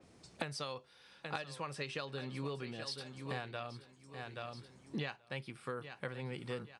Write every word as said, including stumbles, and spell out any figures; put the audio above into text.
And so, and I so, just want to say, Sheldon, you will be missed. Sheldon, you will and, um, and, um, yeah, thank you for yeah, everything that you did. Yeah.